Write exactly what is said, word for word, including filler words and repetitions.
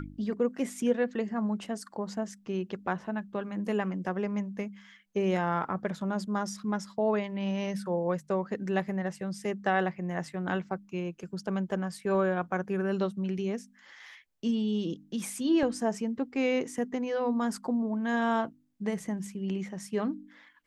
Y yo creo que sí refleja muchas cosas que que pasan actualmente, lamentablemente, eh, a a personas más más jóvenes o esto, ge la generación Z, la generación alfa que que justamente nació a partir del dos mil diez. Y y sí, o sea, siento que se ha tenido más como una desensibilización